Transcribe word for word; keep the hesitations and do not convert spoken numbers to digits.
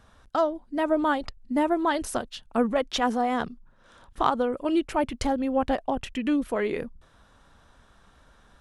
"Oh, never mind, never mind such, a wretch as I am. Father, only try to tell me what I ought to do for you."